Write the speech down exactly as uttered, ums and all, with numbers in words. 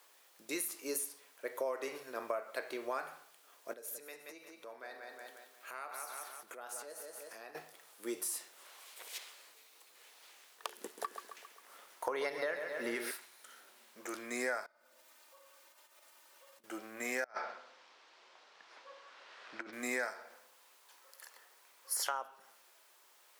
This is recording number thirty-one on the semantic domain, herbs, grasses, and weeds. Coriander leaf. Dunia. Dunia. Dunia. Shrub.